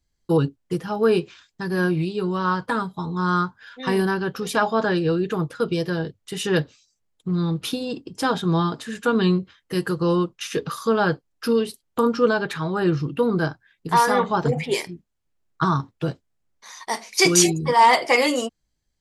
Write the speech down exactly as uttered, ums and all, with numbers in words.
对，给它喂那个鱼油啊、蛋黄啊，还有嗯那个猪消化的，有一种特别的，就是嗯批叫什么，就是专门给狗狗吃喝了猪帮助那个肠胃蠕动的一个啊，那种消化的补品。东西啊。对，哎，这听起所以来感觉你